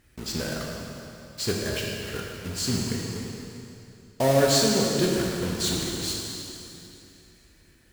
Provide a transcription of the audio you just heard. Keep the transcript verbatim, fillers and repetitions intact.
Now, said Ashton-Kirk insinuatingly, are somewhat different from the Swedes.